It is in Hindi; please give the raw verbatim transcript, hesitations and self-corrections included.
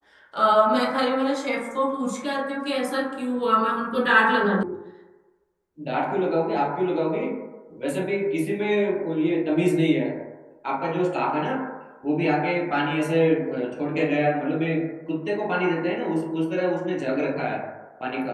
अ, मैं खाली वाला शेफ को पूछ के आती हूँ कि ऐसा क्यों हुआ, मैं उनको डांट लगा दूँ। डांट क्यों लगाओगे? आप क्यों लगाओगे? वैसे भी किसी में वो ये तमीज नहीं है। आपका जो स्टाफ है ना, वो भी आके पानी ऐसे अ, छोड़ के गया, मतलब ये कुत्ते को पानी देते हैं ना, उस उस तरह उसने जग रखा है पानी का।